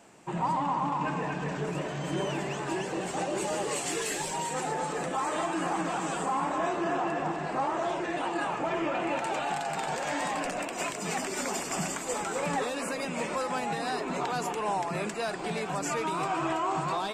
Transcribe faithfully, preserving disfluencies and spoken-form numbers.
ஏழு செகண்ட் முப்பது point Niklas புரம் எம்ஜிஆர் கிளி ஃபர்ஸ்ட் ரைடிங்